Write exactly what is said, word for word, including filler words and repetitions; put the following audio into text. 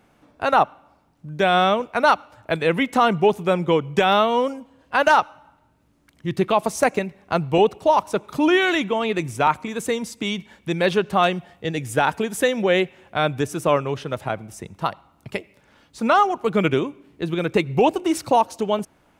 and up, down and up. And every time both of them go down and up, you take off a second, and both clocks are clearly going at exactly the same speed. They measure time in exactly the same way, and this is our notion of having the same time. Okay? So now what we're going to do is we're going to take both of these clocks to one side.